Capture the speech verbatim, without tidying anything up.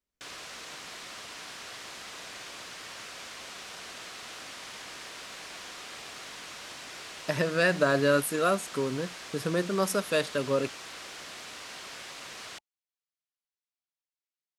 É verdade, ela se lascou, né? Principalmente a nossa festa agora.